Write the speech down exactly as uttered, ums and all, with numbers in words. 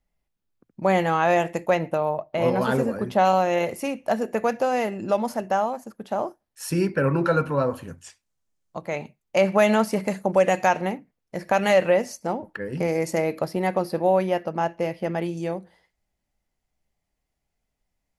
Bueno, a ver, te cuento. Eh, no o sé si has algo, ¿eh? escuchado de... Sí, has- te cuento del lomo saltado, ¿has escuchado? Sí, pero nunca lo he probado, fíjate. Ok. Es bueno si es que es con buena carne. Es carne de res, ¿no? Ok, Que se cocina con cebolla, tomate, ají amarillo.